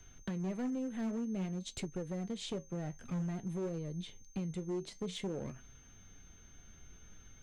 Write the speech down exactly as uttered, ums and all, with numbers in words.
I never knew how we managed to prevent a shipwreck on that voyage and to reach the shore.